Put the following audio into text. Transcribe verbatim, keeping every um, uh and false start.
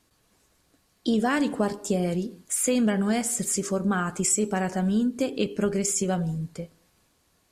I vari quartieri sembrano essersi formati separatamente e progressivamente.